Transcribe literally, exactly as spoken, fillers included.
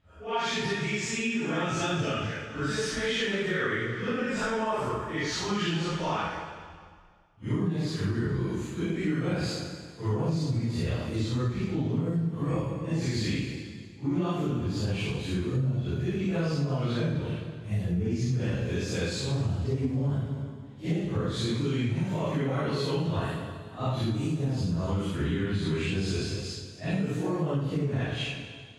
Washington, D C, Ron Sun Dungeon. Participation may vary. Limited time offer. Exclusions apply. Your next career move could be your best. Verizon Retail is where people learn, grow, and succeed. We offer the potential to earn up to fifty thousand dollars annually and amazing benefits that start on day one. Get perks including half off your wireless phone plan, up to eight thousand dollars per year in tuition assistance, and the four oh one k match.